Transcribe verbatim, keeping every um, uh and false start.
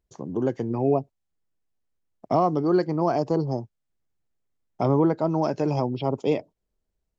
اصلا بيقول لك ان هو اه ما بيقول لك ان هو قتلها. اما بيقول لك ان هو قتلها ومش عارف ايه.